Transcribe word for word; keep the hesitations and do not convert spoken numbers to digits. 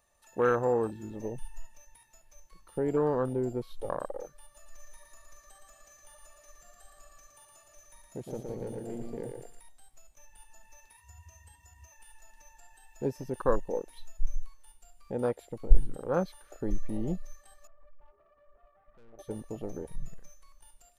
Square hole is visible. The cradle under the star. There's something underneath here. This is a crow corpse. And next company zero. That's creepy. Symbols are written here.